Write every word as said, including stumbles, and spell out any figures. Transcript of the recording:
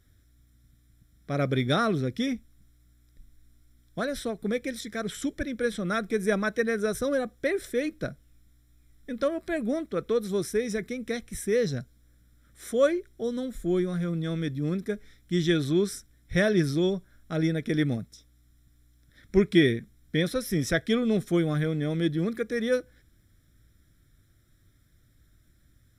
para abrigá-los aqui. Olha só como é que eles ficaram super impressionados, quer dizer, a materialização era perfeita. Então eu pergunto a todos vocês e a quem quer que seja, foi ou não foi uma reunião mediúnica que Jesus realizou ali naquele monte? Porque, penso assim, se aquilo não foi uma reunião mediúnica, teria